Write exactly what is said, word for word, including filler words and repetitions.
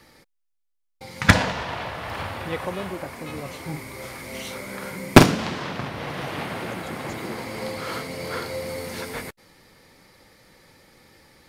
Nie komentuj tak sobie właśnie.